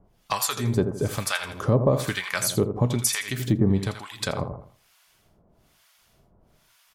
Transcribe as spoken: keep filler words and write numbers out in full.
Außerdem setzt er von seinem Körper für den Gastwirt potenziell giftige Metabolite ab.